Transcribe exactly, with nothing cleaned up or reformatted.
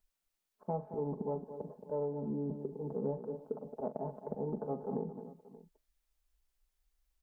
Catherine was especially used in the records of the Afghan government.